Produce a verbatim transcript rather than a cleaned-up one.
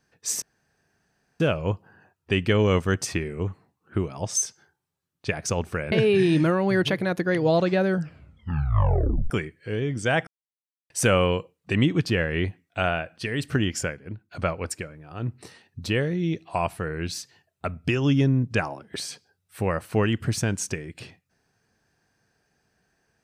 So they go over to who else? Jack's old friend. Hey, remember when we were checking out the Great Wall together? Exactly. Exactly. So they meet with Jerry. Uh, Jerry's pretty excited about what's going on. Jerry offers a billion dollars for a forty percent stake.